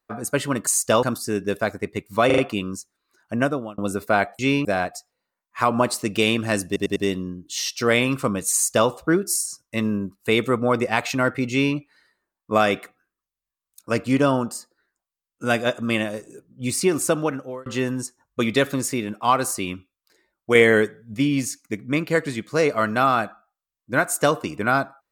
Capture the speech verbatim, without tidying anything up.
especially when it still comes to the fact that they picked Vikings. Another one was the fact that how much the game has been, been straying from its stealth roots in favor of more of the action R P G. Like, like you don't, like, I mean, uh, you see it somewhat in Origins, but you definitely see it in Odyssey, where these, the main characters you play are not, they're not stealthy. They're not,